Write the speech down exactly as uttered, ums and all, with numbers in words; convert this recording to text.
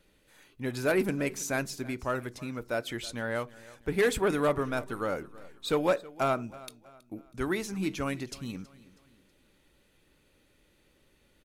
You know, does that even make sense to be part of a team if that's your scenario? But here's where the rubber met the road. So what? Um, the reason he joined a team